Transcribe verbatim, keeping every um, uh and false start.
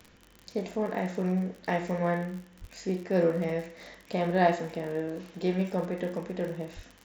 headphone iphone iphone one speaker don't have camera iphone camera gaming computer computer don't have